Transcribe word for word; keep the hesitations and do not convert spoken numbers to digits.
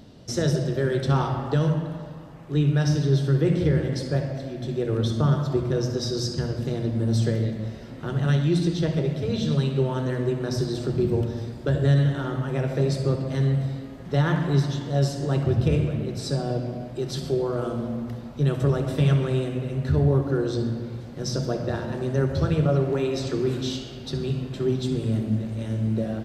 It says at the very top, don't leave messages for Vic here and expect you to get a response, because this is kind of fan administrated. Um, and I used to check it occasionally and go on there and leave messages for people, but then um, I got a Facebook, and that is, as like with Caitlin, it's uh, it's for um, you know, for like family and, and coworkers and, and stuff like that. I mean, there are plenty of other ways to reach to me to reach me, and and. Uh,